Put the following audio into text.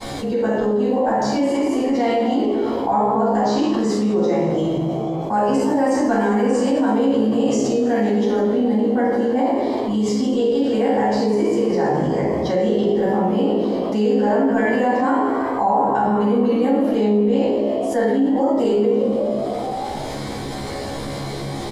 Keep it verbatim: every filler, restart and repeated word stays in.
की पत्तों की वो अच्छे से सिक जाएगी और बहुत अच्छी क्रिस्पी हो जाएगी। और इस तरह से बनाने से हमें इन्हें स्टीम करने की जरूरत भी नहीं पड़ती है, इसकी एक एक लेयर अच्छे से सिक जाती है। चलिए एक तरफ हमने तेल गर्म कर लिया था और अब हमने मीडियम फ्लेम पे सभी को तेल में